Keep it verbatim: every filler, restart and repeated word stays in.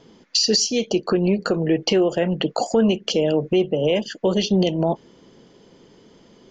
Ceci était connu comme le théorème de Kronecker-Weber originellement.